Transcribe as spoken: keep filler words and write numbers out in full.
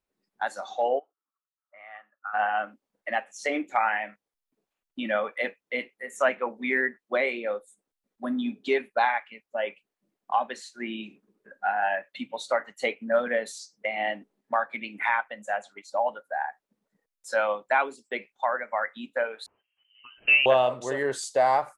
as a whole. And um, and at the same time, you know, it, it it's like a weird way of when you give back, it's like obviously uh, people start to take notice and marketing happens as a result of that. So that was a big part of our ethos. Well, um, were your staff